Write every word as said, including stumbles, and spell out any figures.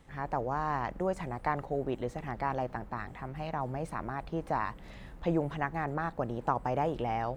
นะคะแต่ว่าด้วยสถานการณ์โควิดหรือสถานการณ์อะไรต่างๆทำให้เราไม่สามารถที่จะพยุงพนักงานมากกว่านี้ต่อไปได้อีกแล้ว